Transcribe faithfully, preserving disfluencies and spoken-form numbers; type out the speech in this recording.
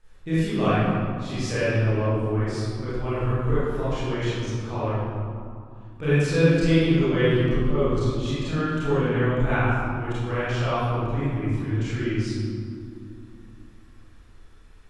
"If you like," she said in a low voice, with one of her quick fluctuations of colour. But instead of taking the way he proposed, she turned toward a narrow path which branched off obliquely through the trees.